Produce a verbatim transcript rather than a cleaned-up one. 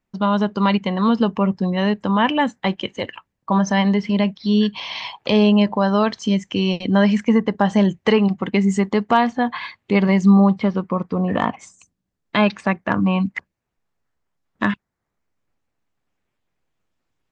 vamos a tomar y tenemos la oportunidad de tomarlas, hay que hacerlo. Como saben decir aquí en Ecuador, si es que no dejes que se te pase el tren, porque si se te pasa, pierdes muchas oportunidades. Ah, exactamente. Ah,